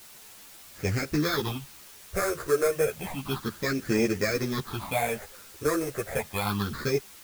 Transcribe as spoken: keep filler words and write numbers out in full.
So happy writing. Parents, remember, this is just a fun creative writing exercise. No need to check grammar and shape.